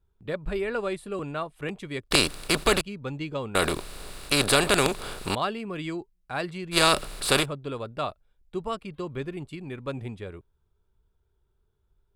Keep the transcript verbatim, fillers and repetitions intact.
డెబ్బై ఏళ్ల వయసులో ఉన్న ఫ్రెంచ్ వ్యక్తి ఇప్పటికీ బందీగా ఉన్నాడు. ఈ జంటను మాలి మరియు అల్జీరియా సరిహద్దుల వద్ద తుపాకీతో బెదిరించి నిర్బంధించారు.